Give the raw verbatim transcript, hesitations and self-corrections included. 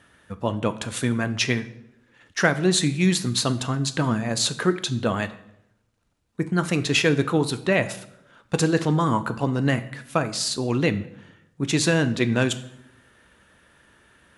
Upon Doctor Fu Manchu, travellers who use them sometimes die as Sir Crichton died, with nothing to show the cause of death but a little mark upon the neck, face, or limb, which is earned in those